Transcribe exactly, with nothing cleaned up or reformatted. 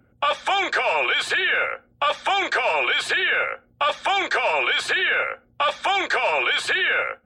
A phone call is here! A phone call is here! A phone call is here! A phone call is here!